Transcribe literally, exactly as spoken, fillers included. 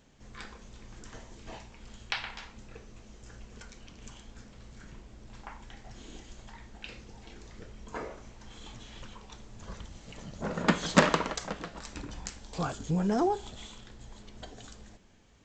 What, you want another one?